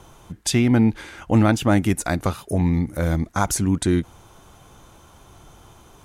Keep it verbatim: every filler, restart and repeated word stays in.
Themen und manchmal geht es einfach um ähm, absolute